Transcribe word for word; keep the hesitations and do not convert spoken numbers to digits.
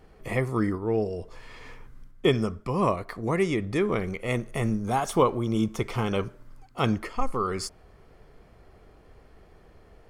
every rule in the book. What are you doing? And and that's what we need to kind of uncover is